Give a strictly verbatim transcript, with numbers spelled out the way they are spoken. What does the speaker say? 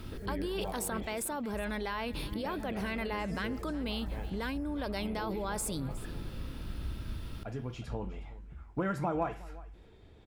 अॻे असां पैसा भरण लाइ या कढाइण लाइ बैंकुनि में लाइनूं लॻाईंदा हुआसीं। I did what you told me. Where is my wife?